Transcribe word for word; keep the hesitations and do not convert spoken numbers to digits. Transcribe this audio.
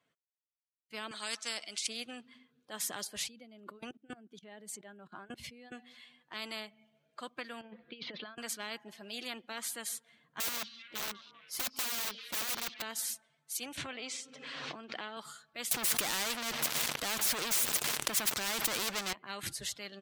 Wir haben heute entschieden, dass aus verschiedenen Gründen, und ich werde sie dann noch anführen, eine Koppelung dieses landesweiten Familienpasses an den Südtirol Family Pass sinnvoll ist und auch bestens geeignet dazu ist, das auf breiter Ebene aufzustellen.